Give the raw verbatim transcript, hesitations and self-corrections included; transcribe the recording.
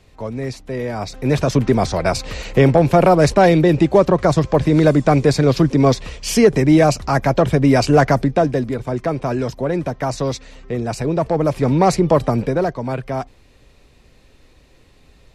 Con este, en estas últimas horas. En Ponferrada está en veinticuatro casos por cien mil habitantes en los últimos siete días. A catorce días la capital del Bierzo alcanza los cuarenta casos en la segunda población más importante de la comarca.